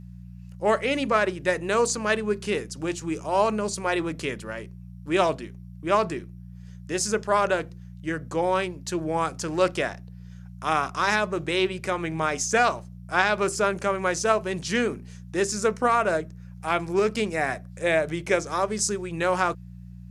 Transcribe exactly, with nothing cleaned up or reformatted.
or anybody that knows somebody with kids, which we all know somebody with kids, right? We all do. We all do. This is a product you're going to want to look at. Uh, I have a baby coming myself. I have a son coming myself in June. This is a product I'm looking at uh, because obviously we know how